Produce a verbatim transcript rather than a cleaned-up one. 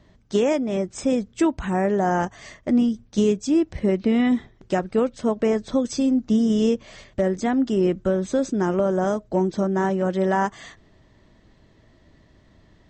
게네 체 주팔라 아니 게지 표든 갑교 촉배 촉친디 벨잠기 벌소스 나로라 공초나 요리라